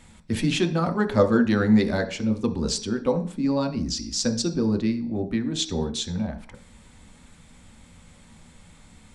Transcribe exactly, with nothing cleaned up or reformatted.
If he should not recover during the action of the blister, don't feel uneasy. Sensibility will be restored soon after.